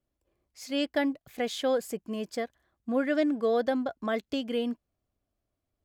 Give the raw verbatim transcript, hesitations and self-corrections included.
shrikhand Fresho signature മുഴുവൻ ഗോതമ്പ് multigrain